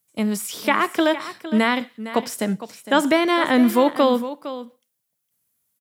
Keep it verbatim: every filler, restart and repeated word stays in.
En we schakelen, en we schakelen naar, naar kopstem. kopstem. Dat is bijna een vocal... Een vocal